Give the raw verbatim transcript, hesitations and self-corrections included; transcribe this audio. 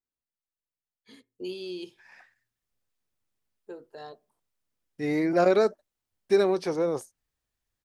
Sí, total. Y la verdad, tiene muchas ganas.